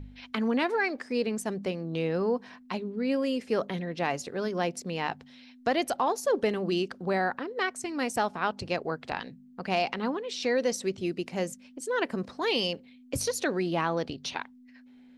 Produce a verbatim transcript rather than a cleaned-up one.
And whenever I'm creating something new, I really feel energized. It really lights me up. But it's also been a week where I'm maxing myself out to get work done. Okay. And I want to share this with you because it's not a complaint. It's just a reality check.